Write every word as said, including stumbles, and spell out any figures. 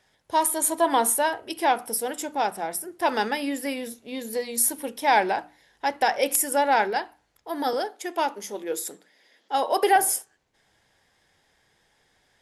Pasta satamazsa iki hafta sonra çöpe atarsın. Tamamen yüzde yüz, yüzde yüz sıfır kârla, hatta eksi zararla o malı çöpe atmış oluyorsun. O biraz